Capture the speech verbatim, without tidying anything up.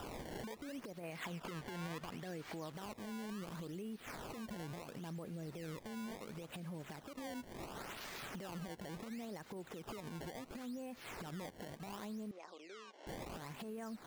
Bộ phim kể về hành trình tìm người bạn đời của ba anh em nhà hồ ly trong thời đại mà mọi người đều ôm mộ việc hẹn hò và kết hôn. Đoạn hội thoại hôm nay là cuộc kể chuyện giữa Theo Nghe, là một của ba anh em nhà hồ ly và Hae Young.